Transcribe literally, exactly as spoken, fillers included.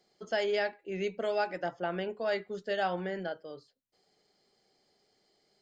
Antolatzaileak idi probak eta flamenkoa ikustera omen datoz.